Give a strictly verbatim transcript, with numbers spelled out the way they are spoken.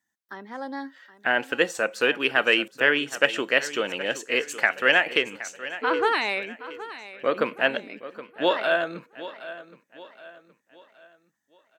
I'm Helena. And for this episode, we have a very special guest joining us. It's Catherine Atkins. Oh, hi. Hi. Welcome. And welcome. What um what um what um